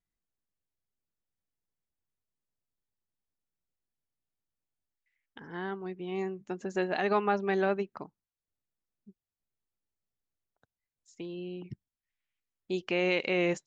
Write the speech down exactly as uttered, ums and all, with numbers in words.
Ah, muy bien. Entonces es algo más melódico. Sí. Y que eh,